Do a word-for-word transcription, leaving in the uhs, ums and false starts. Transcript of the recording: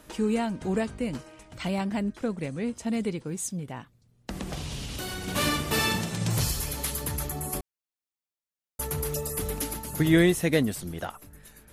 교양, 오락 등 다양한 프로그램을 전해드리고 있습니다. 브이오에이 세계뉴스입니다.